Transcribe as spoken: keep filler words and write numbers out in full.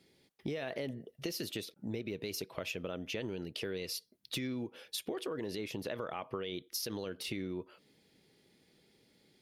Yeah. And this is just maybe a basic question, but I'm genuinely curious. Do sports organizations ever operate similar to